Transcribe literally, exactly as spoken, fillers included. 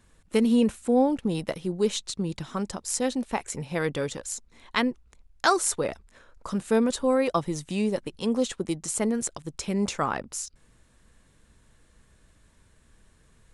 Then he informed me that he wished me to hunt up certain facts in Herodotus and elsewhere, confirmatory of his view that the English were the descendants of the Ten Tribes.